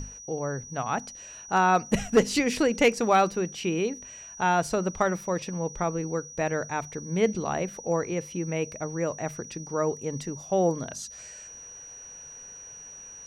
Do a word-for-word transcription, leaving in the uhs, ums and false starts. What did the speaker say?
or not. Um, this usually takes a while to achieve. Uh, so the part of fortune will probably work better after midlife, or if you make a real effort to grow into wholeness.